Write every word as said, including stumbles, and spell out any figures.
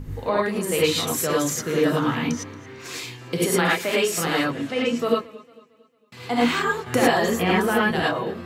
organizational skills to clear the mind. It's in my face when I open Facebook. And how does Amazon know